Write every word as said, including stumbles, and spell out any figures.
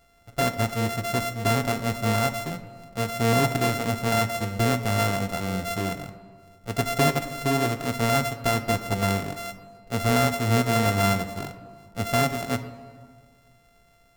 Het heeft tot gebrek aan informatie en vermogen deze informatie weer te halen en te analyseren. Ik heb soms het gevoel dat het informatieveld voorbij is. Informatie niet meer waardevol. In feite is